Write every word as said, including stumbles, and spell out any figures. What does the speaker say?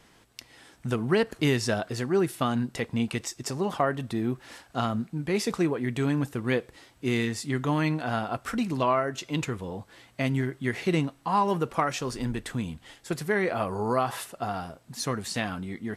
The rip is uh, is a really fun technique. It's it's a little hard to do. Um, basically, what you're doing with the rip is you're going uh, a pretty large interval, and you're you're hitting all of the partials in between. So it's a very uh, rough uh, sort of sound. You're, you're